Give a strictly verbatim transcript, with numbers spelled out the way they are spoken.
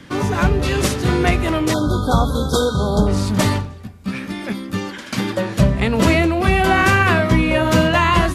I'm just making them in the coffee tables. And when